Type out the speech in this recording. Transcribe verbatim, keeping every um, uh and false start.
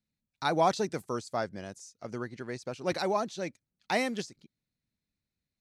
I watched like the first five minutes of the Ricky Gervais special. Like I watched like I am just